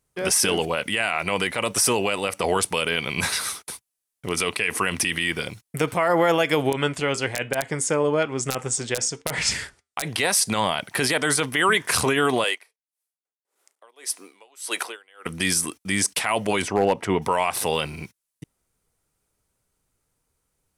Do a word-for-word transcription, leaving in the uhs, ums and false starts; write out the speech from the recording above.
yes, the silhouette. Yeah, no, they cut out the silhouette, left the horse butt in, and it was okay for M T V then. The part where like a woman throws her head back in silhouette was not the suggestive part. I guess not, because yeah, there's a very clear like, or at least mostly clear narrative. These these cowboys roll up to a brothel and